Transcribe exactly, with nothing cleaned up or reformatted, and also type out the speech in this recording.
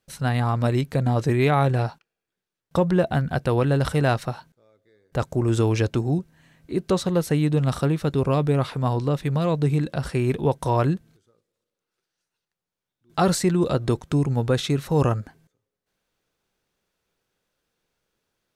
أثناء عملي كناظري على قبل أن أتولى الخلافة. تقول زوجته: اتصل سيدنا الخليفة الرابع رحمه الله في مرضه الأخير وقال: أرسلوا الدكتور مبشر فورا.